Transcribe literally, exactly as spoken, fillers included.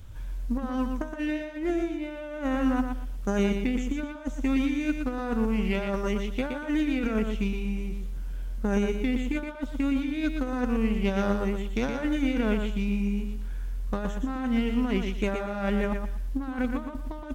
Kai pėsčiosiu į karuželą iškelį rašys, kai pėsčiosiu į karuželą iškelį rašys, aš man iš maiškelio margo